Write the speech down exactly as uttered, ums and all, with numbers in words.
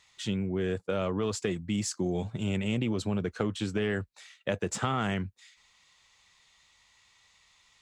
with uh, Real Estate B School. And Andy was one of the coaches there at the time.